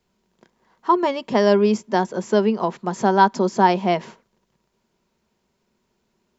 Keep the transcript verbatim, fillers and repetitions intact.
how many calories does a serving of Masala Thosai have